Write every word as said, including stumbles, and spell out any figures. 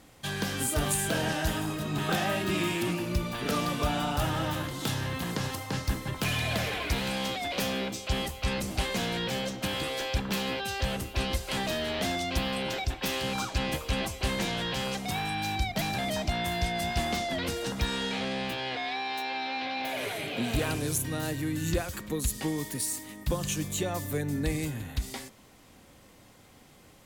За все мені пробач. Я не знаю, як позбутись почуття вини.